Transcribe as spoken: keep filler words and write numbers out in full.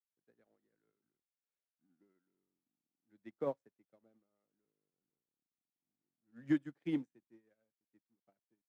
c'est-à-dire il y a le, le, le, le décor, c'était quand même le, le lieu du crime, c'était, c'était tout, enfin, c'est,